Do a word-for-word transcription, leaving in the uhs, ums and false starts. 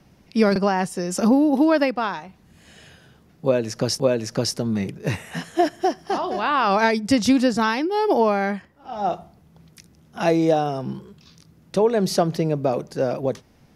your glasses. Who who are they by? Well, it's custom, well, it's custom made. Oh, wow. Are, did you design them, or? Uh, I um, told them something about uh, what